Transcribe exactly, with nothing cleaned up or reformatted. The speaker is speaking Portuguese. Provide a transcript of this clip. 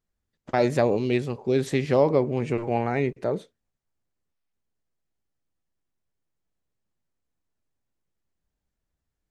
Faz a mesma coisa? Você joga algum jogo online e tal?